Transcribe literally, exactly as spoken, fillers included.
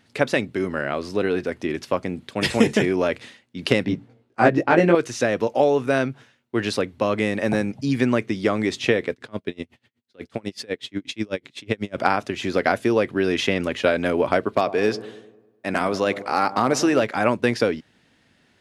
kept saying boomer. I was literally like, dude, it's fucking twenty twenty-two. Like, you can't be. I, I didn't know what to say, but all of them were just like bugging. And then even like the youngest chick at the company, like twenty-six, she, she like she hit me up after. She was like, I feel like really ashamed. Like, should I know what hyperpop is? And I was like, I, honestly, like, I don't think so.